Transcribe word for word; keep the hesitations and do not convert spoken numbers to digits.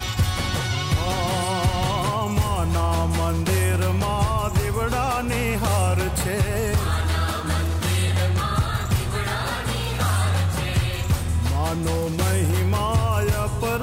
માના મંદિરમાં દીવડાની હાર છે, માનો મહિમા અપર